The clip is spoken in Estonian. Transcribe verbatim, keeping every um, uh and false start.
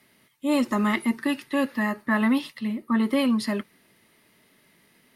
Eeldame, et kõik töötajad peale Mihkli olid eelmisel